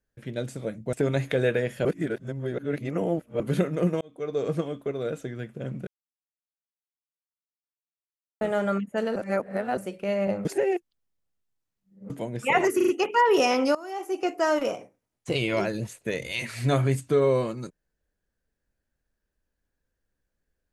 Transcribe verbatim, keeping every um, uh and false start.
Al final se reencuentra en una escalera de Java y de muy valor y no, pero no, no me acuerdo, no me acuerdo de eso exactamente. Bueno, no me sale la regla, así No que sé, supongo que voy a sí. decir que está bien, yo voy a decir que está bien. Sí, igual, este, no has visto,